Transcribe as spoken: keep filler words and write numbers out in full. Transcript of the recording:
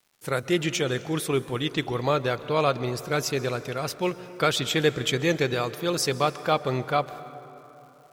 strategice ale cursului politic urmat de actuala administrație de la Tiraspol, ca și cele precedente de altfel, se bat cap în cap